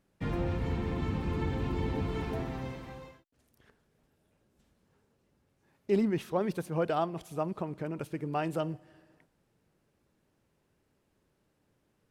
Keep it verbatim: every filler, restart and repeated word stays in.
Ihr Lieben, ich freue mich, dass wir heute Abend noch zusammenkommen können und dass wir gemeinsam